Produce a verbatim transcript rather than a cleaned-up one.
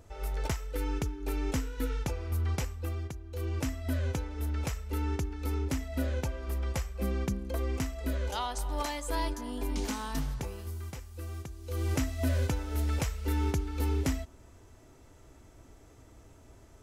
Lost boys like me are free.